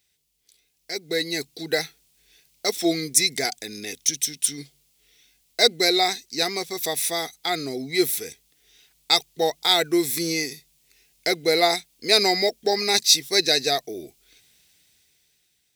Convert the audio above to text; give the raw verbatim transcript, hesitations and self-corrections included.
Egbe nye kuɖa. Efɔ ŋdi ga ene tututu. Egbe la, yame ƒe fafa anɔ wuieve. Akpɔ aɖo vie. Egbe la, míanɔ mɔ kpɔm na tsi ƒe dzadza o.